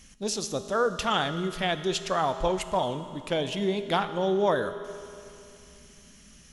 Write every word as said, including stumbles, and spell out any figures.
This is the third time you've had this trial postponed because you ain't got no lawyer.